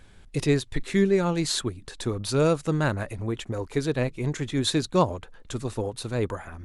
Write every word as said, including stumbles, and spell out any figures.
It is peculiarly sweet to observe the manner in which Melchizedek introduces God to the thoughts of Abraham.